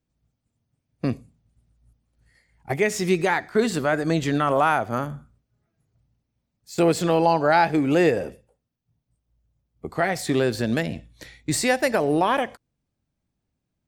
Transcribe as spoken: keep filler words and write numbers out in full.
Hmm. I guess if you got crucified, that means you're not alive, huh? So it's no longer I who live, but Christ who lives in me. You see, I think a lot of